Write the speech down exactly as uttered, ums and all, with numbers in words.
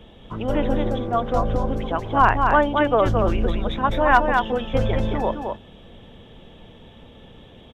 因为列车行进当中速度会比较快，万一这个有一个什么刹车呀，或者说一些减速。